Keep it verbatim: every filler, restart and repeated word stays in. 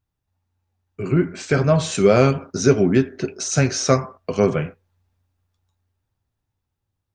Rue Fernand Sueur, zéro huit, cinq cents Revin